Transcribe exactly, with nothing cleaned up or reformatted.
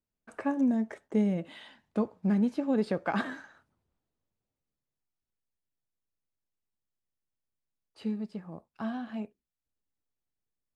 わかんなくて、ど、何地方でしょうか？中部地方。ああ、はい。